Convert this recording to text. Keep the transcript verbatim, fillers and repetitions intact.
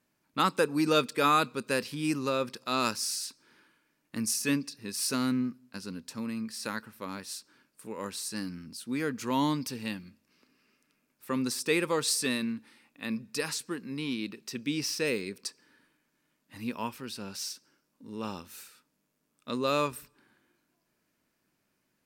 Not that we loved God, but that he loved us and sent his Son as an atoning sacrifice for our sins. We are drawn to him from the state of our sin and desperate need to be saved, and he offers us love, a love